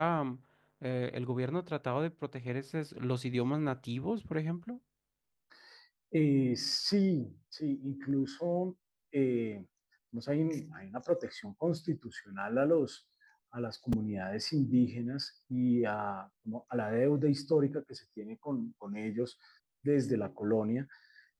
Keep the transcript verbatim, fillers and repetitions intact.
am, eh, el gobierno ha tratado de proteger esos, los idiomas nativos, por ejemplo? Eh, sí, sí, incluso eh, pues hay, hay una protección constitucional a los, a las comunidades indígenas y a, como a la deuda histórica que se tiene con, con ellos desde la colonia.